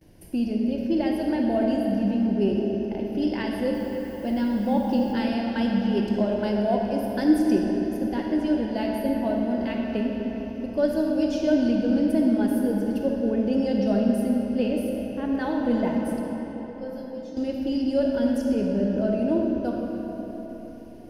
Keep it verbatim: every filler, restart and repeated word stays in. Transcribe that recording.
Experience. They feel as if my body is giving way. I feel as if when I'm walking, I am my gait or my walk is unstable. So that is your relaxin hormone acting, because of which your ligaments and muscles which were holding your joints in place have now relaxed. Because of which you may feel you're unstable, or you know,